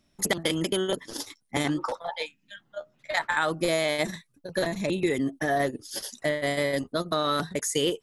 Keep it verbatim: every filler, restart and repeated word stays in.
定呢個誒我哋教嘅嗰個起源誒誒嗰個歷史。